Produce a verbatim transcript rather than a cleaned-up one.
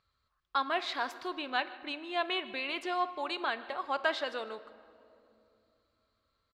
আমার স্বাস্থ্য বীমার প্রিমিয়ামের বেড়ে যাওয়া পরিমাণটা হতাশাজনক।